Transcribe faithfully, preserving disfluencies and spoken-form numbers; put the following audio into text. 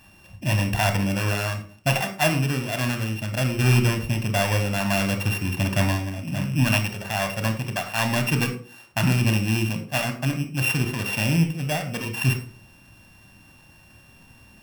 and then passing it around. Like, I, I literally, I don't know any sense. I literally don't think about whether or not my electricity is going to come on when I, when I get to the house. I don't think about how much of it I'm really going to use. And I, I'm not necessarily feel ashamed of that, but it's just,